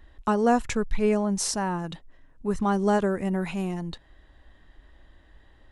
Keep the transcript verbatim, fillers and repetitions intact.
I left her pale and sad, with my letter in her hand.